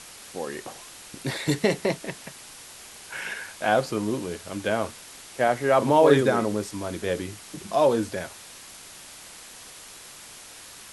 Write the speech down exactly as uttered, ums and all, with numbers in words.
for you. Absolutely. I'm down. Cash it out. I'm always down to win some money, baby. Always down.